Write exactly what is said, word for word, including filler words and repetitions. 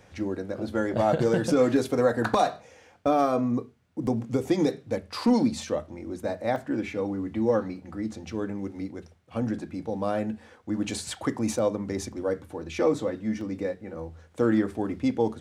Jordan. That was very popular. So just for the record, but um, the the thing that, that truly struck me was that after the show, we would do our meet and greets, and Jordan would meet with hundreds of people. Mine, we would just quickly sell them basically right before the show. So I'd usually get, you know, thirty or forty people because